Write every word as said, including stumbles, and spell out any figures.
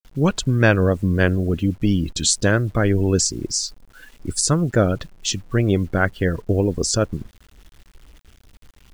What manner of man would you be to stand by Ulysses, if some god should bring him back here all of a sudden?